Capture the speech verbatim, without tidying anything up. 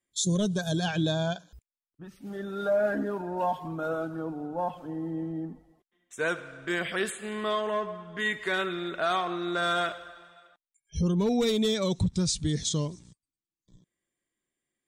suuradda Al-A'laa. بسم الله الرحمن الرحيم سبح اسم ربك الأعلى حرمو ويني أو كتسبيحسو